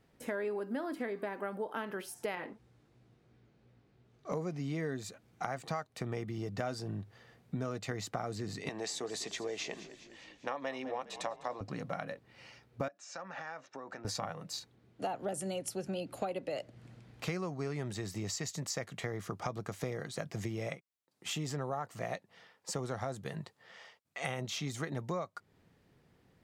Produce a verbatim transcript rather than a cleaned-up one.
Terry with military background will understand. Over the years, I've talked to maybe a dozen military spouses in this sort of situation. Not many want to talk publicly about it, but some have broken the silence. That resonates with me quite a bit. Kayla Williams is the Assistant Secretary for Public Affairs at the V A. She's an Iraq vet, so is her husband, and she's written a book